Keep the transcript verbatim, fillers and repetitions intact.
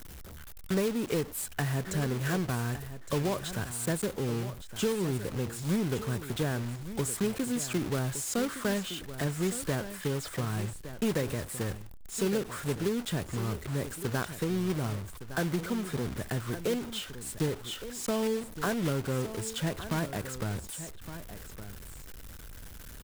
Maybe it's a head-turning handbag, a watch that says it all, jewelry that makes you look like the gem, or sneakers and streetwear so fresh every step feels fly. eBay gets it. So look for the blue check mark next to that thing you love, and be confident that every inch, stitch, sole, and logo is checked by experts.